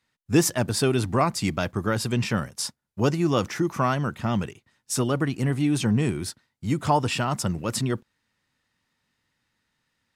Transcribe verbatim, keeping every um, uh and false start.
This episode is brought to you by Progressive Insurance. Whether you love true crime or comedy, celebrity interviews or news, you call the shots on what's in your...